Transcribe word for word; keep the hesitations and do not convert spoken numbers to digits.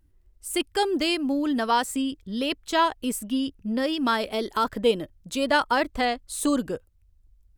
सिक्किम दे मूल नवासी लेप्चा इसगी नई माए एल आखदे न, जेह्‌दा अर्थ ऐ सुर्ग।